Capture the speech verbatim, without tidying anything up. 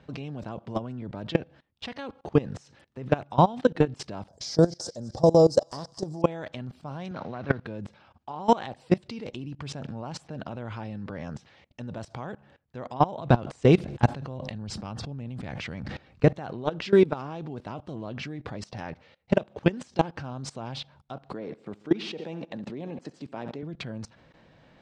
game without blowing your budget? Check out Quince. They've got all the good stuff, shirts and polos, activewear, and fine leather goods, all at fifty to eighty percent less than other high-end brands. And the best part? They're all about safe, ethical, and responsible manufacturing. Get that luxury vibe without the luxury price tag. Hit up quince.com slash upgrade for free shipping and three sixty-five day returns.